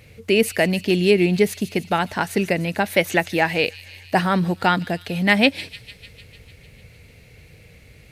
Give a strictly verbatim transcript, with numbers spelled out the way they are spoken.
तेज करने के लिए रेंजर्स की खिदमत हासिल करने का फैसला किया है। तमाम हुकाम का कहना है